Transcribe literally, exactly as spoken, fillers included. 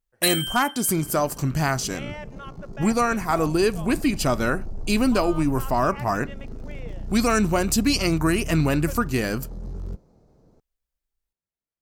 and practicing self-compassion. We learned how to live with each other, even though we were far apart. We learned when to be angry and when to forgive.